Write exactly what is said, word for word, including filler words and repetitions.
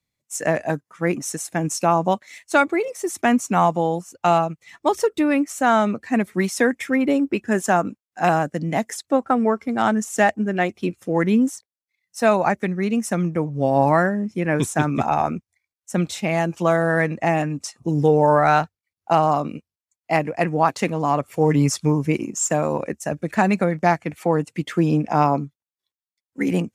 It's a, a great suspense novel. So I'm reading suspense novels. Um, I'm also doing some kind of research reading because um, uh, the next book I'm working on is set in the nineteen forties. So I've been reading some noir, you know, some um, some Chandler and and Laura, um, and and watching a lot of forties movies. So it's I've been kind of going back and forth between um, reading